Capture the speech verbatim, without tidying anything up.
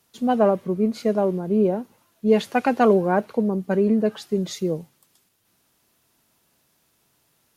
de la província d'Almeria i està catalogat com en perill d'extinció.